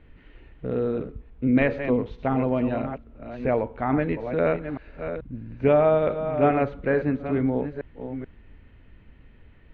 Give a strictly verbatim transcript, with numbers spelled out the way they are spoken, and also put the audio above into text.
mesto stanovanja selo Kamenica, da danas prezentujemo